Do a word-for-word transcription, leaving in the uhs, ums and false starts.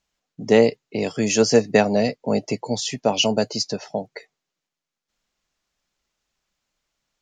Des et rue Joseph Vernet ont été conçus par Jean-Baptiste Franck.